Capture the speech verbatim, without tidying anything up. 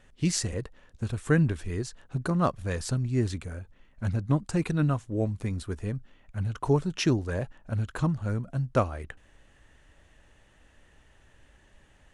He said that a friend of his had gone up there some years ago and had not taken enough warm things with him and had caught a chill there and had come home and died.